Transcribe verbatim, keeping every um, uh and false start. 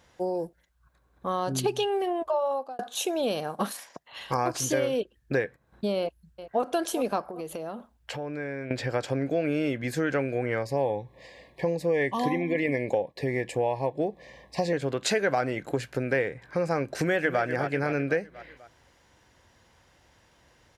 오. 아 책 음. 읽는 거가 취미예요. 아 진짜요? 혹시 네. 예 어떤 취미 갖고 계세요? 저는 제가 전공이 미술 전공이어서 평소에 그림 아. 그리는 거 되게 좋아하고 사실 저도 책을 많이 읽고 싶은데 항상 구매를 많이 하긴 하는데